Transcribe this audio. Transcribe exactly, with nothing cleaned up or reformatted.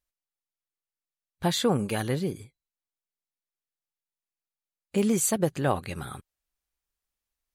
Persongalleri. Elisabeth Lagerman.